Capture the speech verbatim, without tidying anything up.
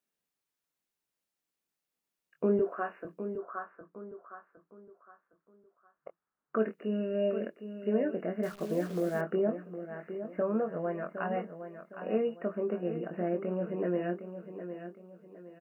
un lujazo, un lujazo, un lujazo, un lujazo, un lujazo. Porque, porque primero que te hace las comidas muy rápido, muy rápido. Segundo que bueno, a ver, bueno, he visto gente que, o sea, he tenido gente a mi edad, he tenido gente a mi edad, he tenido gente a mi edad.